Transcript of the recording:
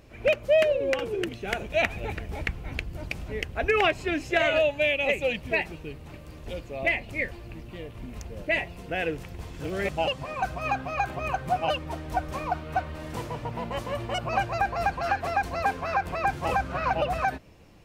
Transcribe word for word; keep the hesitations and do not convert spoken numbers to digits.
He wants it. He shot it. I knew I should have shot it. Oh man, I was so interested. That's awesome. Cash, here. You can't keep that. Cash. That is great.